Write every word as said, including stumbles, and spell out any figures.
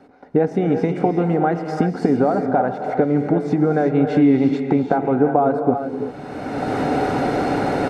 E assim, se a gente for dormir mais que cinco, seis horas, cara, acho que fica meio impossível, né, a gente, a gente tentar fazer o básico.